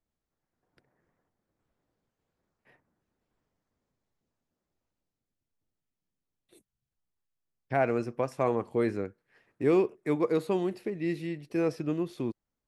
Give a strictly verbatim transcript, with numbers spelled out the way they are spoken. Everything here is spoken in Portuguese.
Cara, mas eu posso falar uma coisa? Eu, eu, go- eu sou muito feliz de, de ter nascido no Sul.